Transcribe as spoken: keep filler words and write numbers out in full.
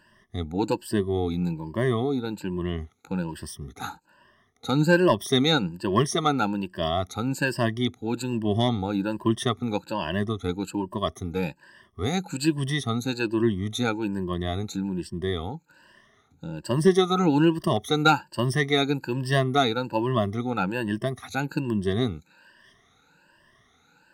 못 없애고 있는 건가요? 이런 질문을 보내오셨습니다. 전세를 없애면 이제 월세만 남으니까 전세 사기, 보증보험 뭐 이런 골치 아픈 걱정 안 해도 되고 좋을 것 같은데 왜 굳이 굳이 전세 제도를 유지하고 있는 거냐는 질문이신데요. 어, 전세 제도를 오늘부터 없앤다, 전세 계약은 금지한다 이런 법을 만들고 나면 일단 가장 큰 문제는